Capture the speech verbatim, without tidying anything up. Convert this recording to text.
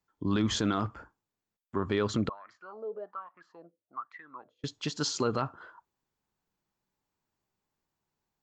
loosen up, reveal some dark, still a little bit of darkness in, not too much, just just a slither.